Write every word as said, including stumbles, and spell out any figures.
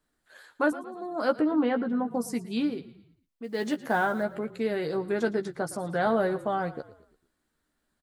Mas eu, não- eu tenho medo de não conseguir me dedicar, né? Porque eu vejo a dedicação dela e eu falo, ai,